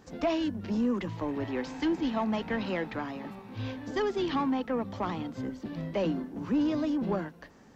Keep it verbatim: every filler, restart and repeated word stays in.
Stay beautiful with your Susie Homemaker hairdryer. Susie Homemaker appliances. They really work.